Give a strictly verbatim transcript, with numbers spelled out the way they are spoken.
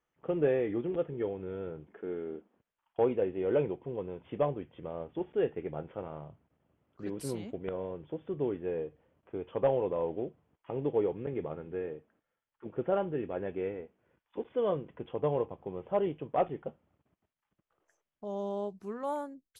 그런데 요즘 같은 경우는 그 거의 다 이제 열량이 높은 거는 지방도 있지만 소스에 되게 많잖아. 근데 요즘은 그치? 보면 소스도 이제 그 저당으로 나오고 당도 거의 없는 게 많은데 그럼 그 사람들이 만약에 소스만 그 저당으로 바꾸면 살이 좀 빠질까? 어, 물론